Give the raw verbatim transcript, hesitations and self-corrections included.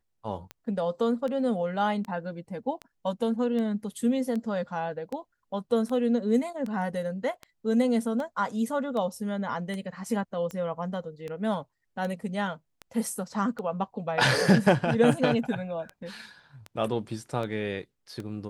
어, 근데 어떤 서류는 온라인 발급이 되고, 어떤 서류는 또 주민센터에 가야 되고, 어떤 서류는 은행을 가야 되는데, 은행에서는 아, 이 서류가 없으면 안 되니까 다시 갔다 오세요라고 한다든지 이러면 나는 그냥 됐어. 장학금 안 받고 말겠어. 이런 생각이 드는 것 같아. 나도 비슷하게 지금도